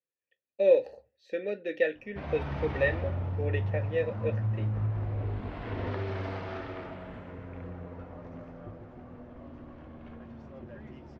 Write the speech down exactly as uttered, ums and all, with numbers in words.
Or, ce mode de calcul pose problème pour les carrières heurtées.